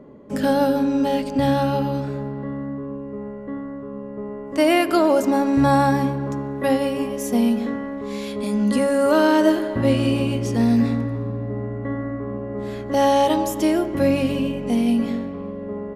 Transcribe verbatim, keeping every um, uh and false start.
Come back now. There goes my mind racing, and you are the reason that I'm still breathing.